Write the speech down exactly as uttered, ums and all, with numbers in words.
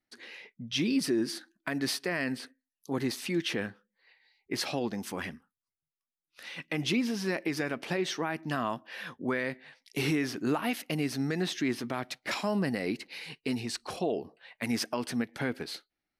Jesus understands what his future is holding for him. And Jesus is at a place right now where his life and his ministry is about to culminate in his call and his ultimate purpose.